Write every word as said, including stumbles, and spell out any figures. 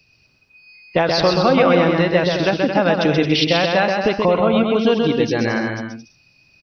در سالهای آینده در صورت توجه بیشتر دست به کارهای بزرگی بزنند.